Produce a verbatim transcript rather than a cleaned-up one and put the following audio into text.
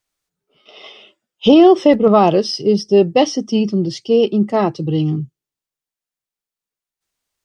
Heal febrewaris is de bêste tiid om de skea yn kaart te bringen.